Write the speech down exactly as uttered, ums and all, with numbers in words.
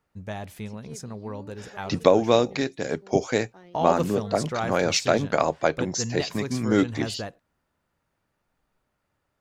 bad feelings in a world that is out Die of control. Bauwerke der Epoche All the waren nur films dank strive neuer for precision, but the Netflix Steinbearbeitungstechniken version has möglich. that